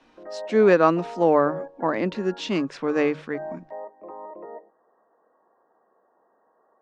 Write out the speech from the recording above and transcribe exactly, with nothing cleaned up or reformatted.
Strew it on the floor or into the chinks where they frequent.